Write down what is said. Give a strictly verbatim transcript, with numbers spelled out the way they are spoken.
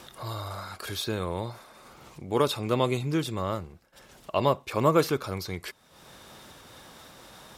아, 글쎄요. 뭐라 장담하기 힘들지만 아마 변화가 있을 가능성이 크...